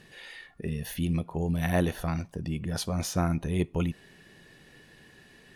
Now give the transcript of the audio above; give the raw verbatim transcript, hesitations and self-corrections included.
eh, film come Elephant di Gus Van Sant e Poli-